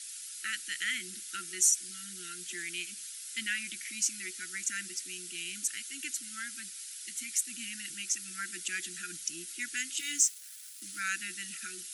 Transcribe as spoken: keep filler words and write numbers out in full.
at the end of this long, long journey, and now you're decreasing the recovery time between games. I think it's more of a, it takes the game and it makes it more of a judge on how deep your bench is, rather than how